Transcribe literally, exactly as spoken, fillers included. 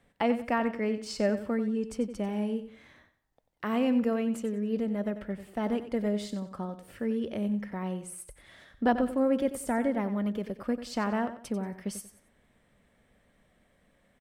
I've got a great show for you today. I am going to read another prophetic devotional called Free in Christ. But before we get started, I want to give a quick shout out to our Christ-